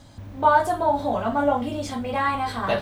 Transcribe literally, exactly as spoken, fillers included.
บอสจะโมโหแล้วมาลงที่ดิฉันไม่ได้นะคะ